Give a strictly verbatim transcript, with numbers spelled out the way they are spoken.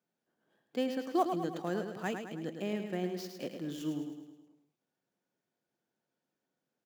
There is a clog in the toilet pipe and the air vents at the zoo.